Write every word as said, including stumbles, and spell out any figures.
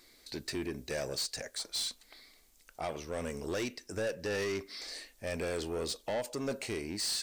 Institute in Dallas, Texas. I was running late that day, and as was often the case,